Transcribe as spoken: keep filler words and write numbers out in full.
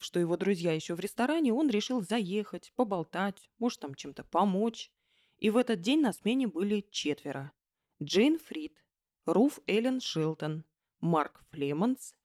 что его друзья еще в ресторане, он решил заехать, поболтать, может там чем-то помочь. И в этот день на смене были четверо. Джейн Фрид, Руф Эллен Шелтон, Марк Флемонс